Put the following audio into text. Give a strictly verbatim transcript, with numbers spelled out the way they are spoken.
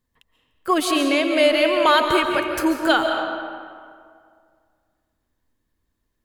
کوشی نے میرے ماتھے پر تھوکا۔